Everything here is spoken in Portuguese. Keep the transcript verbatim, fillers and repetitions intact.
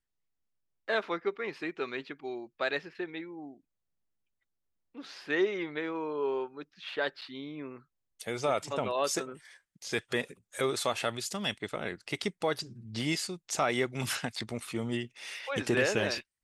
É, foi o que eu pensei também, tipo, parece ser meio, não sei, meio muito chatinho, muito Exato. Então, você, monótono. você, pen- eu só achava isso também, porque eu falei, o que que pode disso sair algum, tipo, um filme Pois é, né? interessante?